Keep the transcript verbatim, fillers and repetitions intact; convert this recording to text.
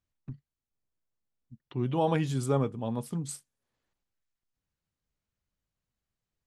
Duydum ama hiç izlemedim. Anlatır mısın?